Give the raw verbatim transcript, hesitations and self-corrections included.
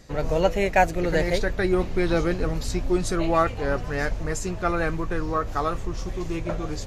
আমরা গলা থেকে কাজগুলো দেখাই। একটা ইয়োক পেয়ে যাবেন এবং সিকোয়েন্সের work, matching colour embroidery work, colourful সুতো দিয়ে কিন্তু